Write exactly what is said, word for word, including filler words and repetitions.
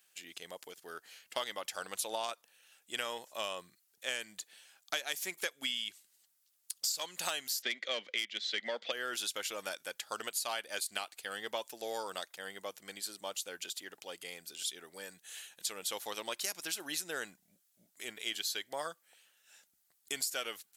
you came up with. We're talking about tournaments a lot, you know, um, and I, I think that we sometimes think of Age of Sigmar players, especially on that, that tournament side, as not caring about the lore or not caring about the minis as much. They're just here to play games. They're just here to win, and so on and so forth. I'm like, yeah, but there's a reason they're in in Age of Sigmar instead of